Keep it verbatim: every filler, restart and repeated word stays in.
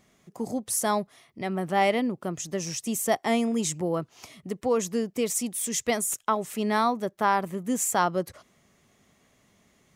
corrupção na Madeira, no Campos da Justiça, em Lisboa. Depois de ter sido suspenso ao final da tarde de sábado,